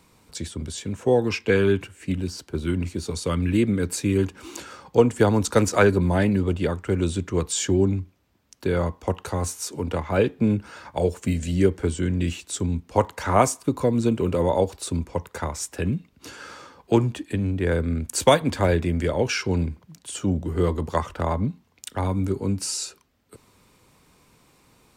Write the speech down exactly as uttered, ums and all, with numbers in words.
Hat sich so ein bisschen vorgestellt, vieles Persönliches aus seinem Leben erzählt. Und wir haben uns ganz allgemein über die aktuelle Situation der Podcasts unterhalten, auch wie wir persönlich zum Podcast gekommen sind und aber auch zum Podcasten. Und in dem zweiten Teil, den wir auch schon zu Gehör gebracht haben, haben wir uns